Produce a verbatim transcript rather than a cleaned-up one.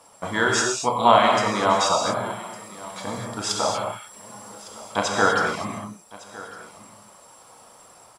Here's what lines on the outside. Okay, this stuff. That's peritoneum.